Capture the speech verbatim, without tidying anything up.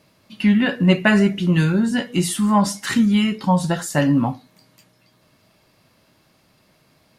La pellicule n'est pas épineuse et souvent striée transversalement.